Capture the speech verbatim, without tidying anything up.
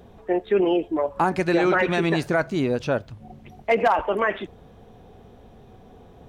astensionismo. Anche delle ultime amministrative, certo. Esatto, ormai ci